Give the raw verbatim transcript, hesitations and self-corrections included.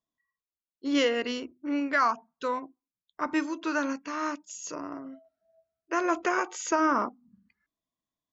Ieri un gatto ha bevuto dalla tazza. Dalla tazza!